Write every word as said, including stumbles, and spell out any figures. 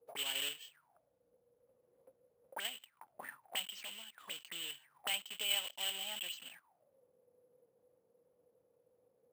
gliders. Great. Thank you so much. Thank you. Thank you, Dale Orlandersmith.